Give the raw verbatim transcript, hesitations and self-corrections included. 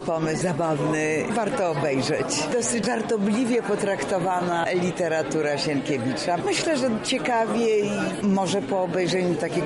Pomysł zabawny, warto obejrzeć. Dosyć żartobliwie potraktowana literatura Sienkiewicza. Myślę, że ciekawie i może po obejrzeniu takiego